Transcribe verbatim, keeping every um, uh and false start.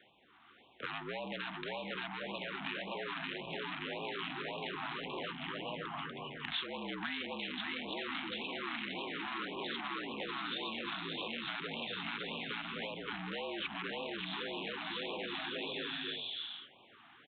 So when we read, when you read, when you read, when you read,